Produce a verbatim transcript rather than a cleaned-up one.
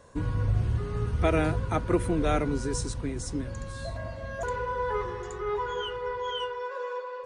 para aprofundarmos esses conhecimentos.